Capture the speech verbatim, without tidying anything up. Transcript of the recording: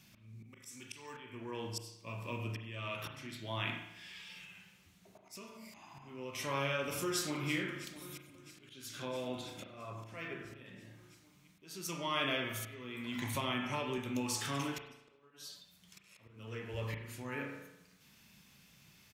makes the majority of the world's, of, of the uh, country's wine. So, we will try uh, the first one here, which is called uh, Private Bin. This is a wine I have a feeling you can find probably the most common in stores. I'm going to label up here for you.